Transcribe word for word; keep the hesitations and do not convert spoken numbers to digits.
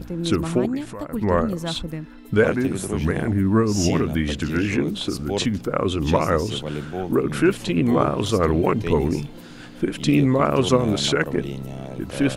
to forty-five miles. That is, the man who rode one of these divisions of the two thousand miles rode fifteen miles on one pony, fifteen miles on the second, and fifteen